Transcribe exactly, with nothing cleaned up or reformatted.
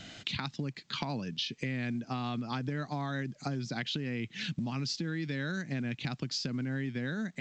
Catholic college, and um, uh, there are uh, there's actually a monastery there and a Catholic seminary there,